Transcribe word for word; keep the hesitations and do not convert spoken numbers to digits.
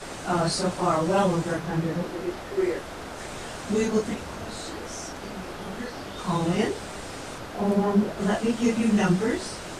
uh, so far, well over one hundred over his career. We will take questions. Call in, or let me give you numbers.